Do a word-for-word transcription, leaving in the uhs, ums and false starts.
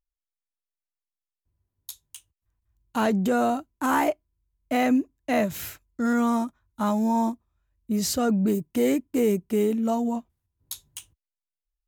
Àjọ I M F ran àwọn ìsọ̀gbè kéékèèké lọ́wọ́